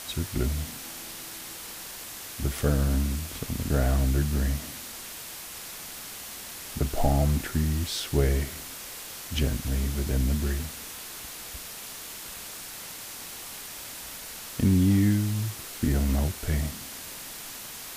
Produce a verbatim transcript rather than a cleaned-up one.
circling. The ferns on the ground are green. The palm trees sway gently within the breeze. And you feel no pain.